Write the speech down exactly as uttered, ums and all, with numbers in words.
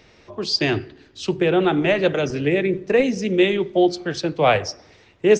por cento, superando a média brasileira em três vírgula cinco pontos percentuais. Esse